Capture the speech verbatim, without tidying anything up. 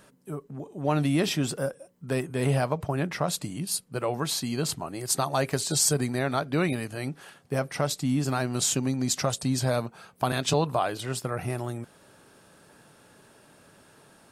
one of the issues, uh, they, they have appointed trustees that oversee this money. It's not like it's just sitting there not doing anything. They have trustees, and I'm assuming these trustees have financial advisors that are handling.